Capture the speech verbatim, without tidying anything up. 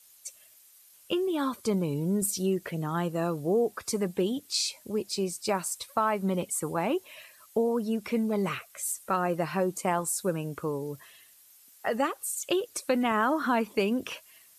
In the afternoons, you can either walk to the beach, which is just five minutes away, or you can relax by the hotel swimming pool. That's it for now, I think.